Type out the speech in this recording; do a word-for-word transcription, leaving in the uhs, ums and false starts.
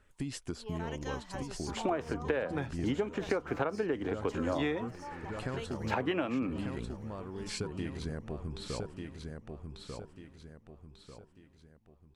통화했을 때 네. 이정필 씨가 그 사람들 얘기를 했거든요. 예. 자기는